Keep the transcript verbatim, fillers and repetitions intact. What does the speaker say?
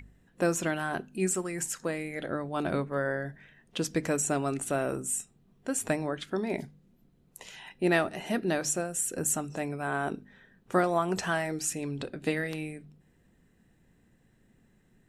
Those that are not easily swayed or won over just because someone says, this thing worked for me. You know, hypnosis is something that for a long time seemed very